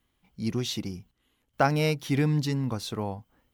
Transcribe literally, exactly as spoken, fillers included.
이루시리. 땅에 기름진 것으로